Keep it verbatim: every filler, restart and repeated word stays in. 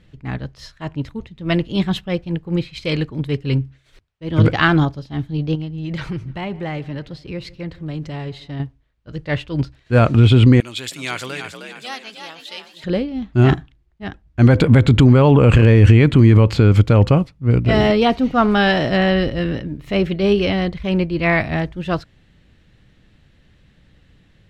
Nou, dat gaat niet goed. En toen ben ik in gaan spreken in de commissie Stedelijke Ontwikkeling. Ik weet nog wat ik aan had. Dat zijn van die dingen die je dan bijblijven. En dat was de eerste keer in het gemeentehuis uh, dat ik daar stond. Ja, dus dat is meer dan zestien jaar geleden. Ja, ik denk een jaar of zeventien geleden. Ja. Ja. Ja. En werd, werd er toen wel uh, gereageerd toen je wat uh, verteld had? De... Uh, ja, toen kwam uh, uh, V V D, uh, degene die daar uh, toen zat...